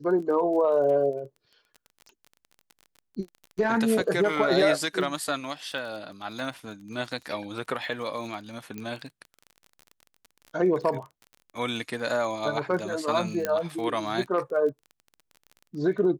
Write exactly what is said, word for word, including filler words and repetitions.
اللي هو انت يعني فاكر اشياء اي كويسه. ذكرى مثلا وحشة معلمة في دماغك او ذكرى حلوة او معلمة في دماغك؟ ايوه فاكر؟ طبعا. قول لي كده اه انا واحدة فاكر انا مثلا عندي عندي محفورة الذكرى معاك. بتاعت ذكرى